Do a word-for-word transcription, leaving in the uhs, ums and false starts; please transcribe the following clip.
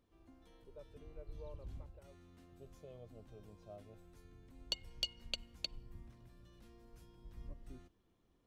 Good afternoon everyone, I'm back out. Dit uh, was mijn punt in het zagen.